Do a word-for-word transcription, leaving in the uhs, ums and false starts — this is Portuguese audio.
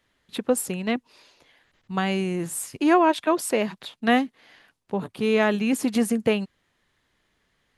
Tipo assim, né? Mas, e eu acho que é o certo, né? Porque ali se desentende.